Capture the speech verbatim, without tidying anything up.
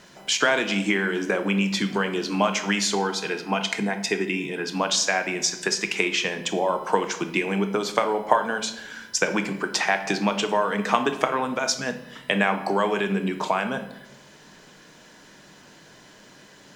strategy here is that we need to bring as much resource and as much connectivity and as much savvy and sophistication to our approach with dealing with those federal partners so that we can protect as much of our incumbent federal investment and now grow it in the new climate.